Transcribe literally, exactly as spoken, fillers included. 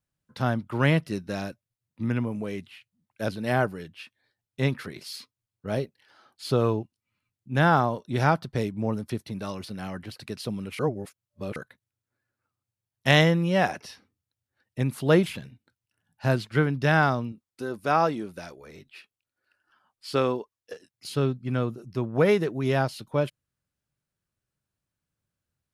time granted that minimum wage as an average increase, right? So now you have to pay more than fifteen dollars an hour just to get someone to work. And yet, inflation has driven down the value of that wage. So, so you know, the, the way that we ask the question